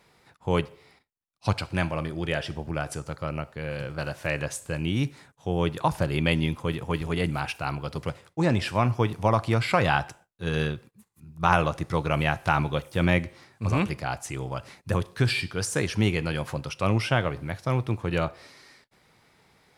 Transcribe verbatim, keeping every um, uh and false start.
hogy ha csak nem valami óriási populációt akarnak vele fejleszteni, hogy afelé menjünk, hogy, hogy, hogy egymást támogató. Olyan is van, hogy valaki a saját ö, vállalati programját támogatja meg az uh-huh. applikációval. De hogy kössük össze, és még egy nagyon fontos tanulság, amit megtanultunk, hogy a